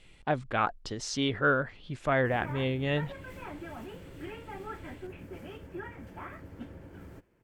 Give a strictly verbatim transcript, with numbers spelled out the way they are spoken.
I've got to see her. He fired at me again.